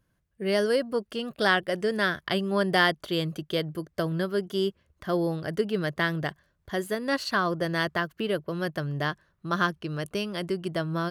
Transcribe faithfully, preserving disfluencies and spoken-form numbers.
railway booking clerk ꯑꯗꯨꯅ ꯑꯩꯉꯣꯟꯗ train ticket book ꯇꯧꯅꯕꯒꯤ ꯊꯧꯑꯣꯡ ꯑꯗꯨꯒꯤ ꯃꯇꯥꯡꯗ ꯐꯖꯅ ꯁꯥꯎꯗꯅ ꯇꯥꯛꯄꯤꯔꯛꯄ ꯃꯇꯝꯗ ꯃꯍꯥꯛꯀꯤ ꯃꯇꯦꯡ ꯑꯗꯨꯒꯤꯗꯃꯛ